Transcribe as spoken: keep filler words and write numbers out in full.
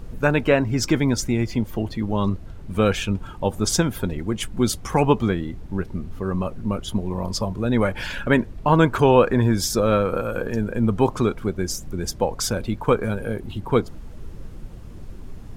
Then again, he's giving us the eighteen forty-one version of the symphony, which was probably written for a much, much smaller ensemble anyway. I mean, Harnoncourt, in his uh, in, in the booklet with this with this box set, he quote uh, he quotes